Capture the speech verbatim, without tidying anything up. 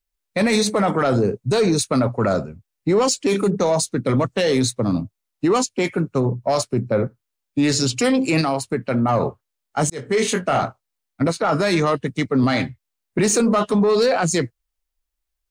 என்ன யூஸ் பண்ணக்கூடாது? த யூஸ் பண்ணக்கூடாது. He was taken to hospital. மொட்டையை use பண்ணணும். He was taken to hospital. He is still in hospital now. As a patient. Understand? That you have to keep in mind. Prison பார்க்கும்போது as a